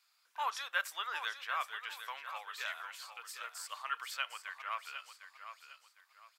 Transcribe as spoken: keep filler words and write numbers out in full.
Oh, dude, that's literally oh, their dude, job. They're just phone call receivers. Yeah, that's that's one hundred percent what their job is.